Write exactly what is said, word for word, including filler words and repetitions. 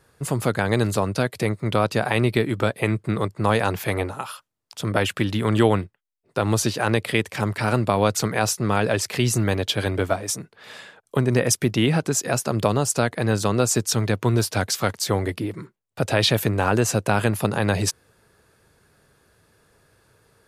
Vom vergangenen Sonntag denken dort ja einige über Enden und Neuanfänge nach. Zum Beispiel die Union. Da muss sich Annegret Kramp-Karrenbauer zum ersten Mal als Krisenmanagerin beweisen. Und in der S P D hat es erst am Donnerstag eine Sondersitzung der Bundestagsfraktion gegeben. Parteichefin Nahles hat darin von einer Historie